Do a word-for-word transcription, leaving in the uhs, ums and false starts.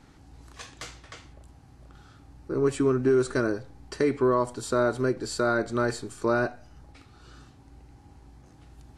Then what you want to do is kind of taper off the sides, make the sides nice and flat.